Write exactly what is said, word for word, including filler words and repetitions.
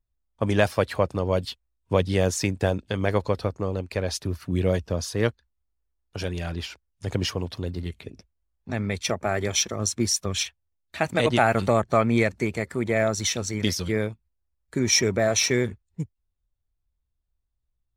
ami lefagyhatna, vagy, vagy ilyen szinten megakadhatna, hanem keresztül fúj rajta a szél. Zseniális. Nekem is van otthon egy egyébként. Nem megy csapágyasra, az biztos. Hát meg egy... a páratartalmi értékek, ugye az is azért bizony. Egy külső-belső